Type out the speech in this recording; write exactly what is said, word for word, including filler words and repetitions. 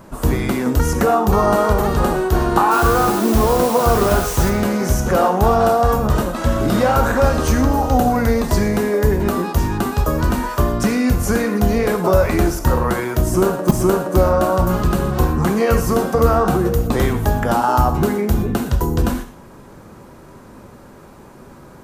Финского, а родного российского я хочу улететь, птицей в небо и скрыться там. Мне с утра бы ты в Кабы